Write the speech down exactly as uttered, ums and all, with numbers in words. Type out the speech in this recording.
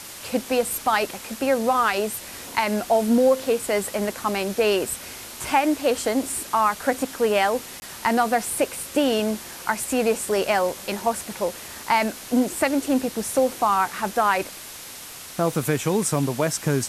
could be a spike, it could be a rise um, of more cases in the coming days. ten patients are critically ill, another sixteen are seriously ill in hospital. Um, seventeen people so far have died. Health officials on the west coast